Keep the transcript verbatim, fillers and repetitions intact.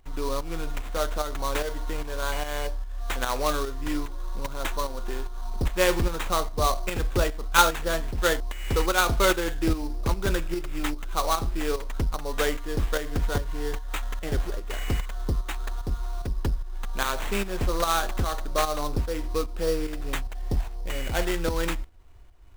do. I'm gonna start talking about everything that I had and I want to review. We're gonna have fun with this. Today we're gonna talk about Interplay from Alexandria Fragrance. So without further ado, I'm gonna give you how I feel. I'm gonna rate this fragrance right here, Interplay, guys. Now I've seen this a lot talked about on the Facebook page, and and I didn't know any